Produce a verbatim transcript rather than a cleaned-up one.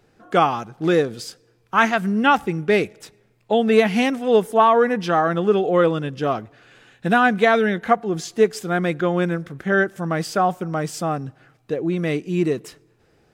God lives. I have nothing baked, only a handful of flour in a jar and a little oil in a jug. And now I'm gathering a couple of sticks that I may go in and prepare it for myself and my son, that we may eat it